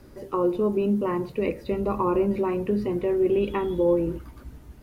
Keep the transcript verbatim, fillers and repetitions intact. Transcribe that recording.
There has also been plans to extend the Orange Line to Centreville and Bowie.